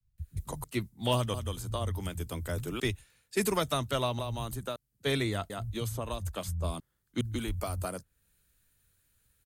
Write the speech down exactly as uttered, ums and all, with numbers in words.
Kaikki mahdolliset argumentit on käyty läpi. Sitten ruvetaan pelaamaan sitä peliä, jossa ratkaistaan ylipäätään, että